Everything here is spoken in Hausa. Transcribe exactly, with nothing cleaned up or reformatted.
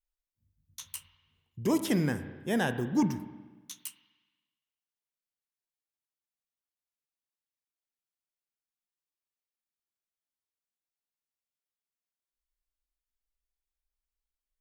Dokin nan yana da gudu.